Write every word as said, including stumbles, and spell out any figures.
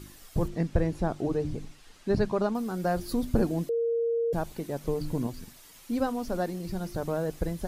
por en Prensa U D G. Les recordamos mandar sus preguntas que ya todos conocen. Y vamos a dar inicio a nuestra rueda de prensa.